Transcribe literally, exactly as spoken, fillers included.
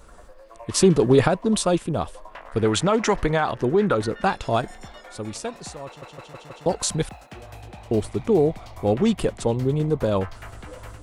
It seemed that we had them safe enough, for there was no dropping out of the windows at that height, so we sent the sergeant locksmith forth the door while we kept on ringing the bell.